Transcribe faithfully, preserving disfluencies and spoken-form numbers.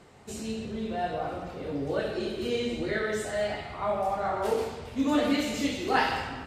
C three battle, I don't care what it is, where it's at, how hard I roll. You're gonna get some shit you like.